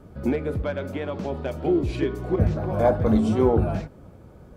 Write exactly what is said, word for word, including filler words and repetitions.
Niggas better get up off that bullshit quick. Apareceu